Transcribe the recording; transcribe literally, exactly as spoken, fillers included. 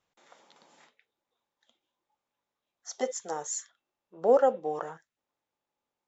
спецназ бора бора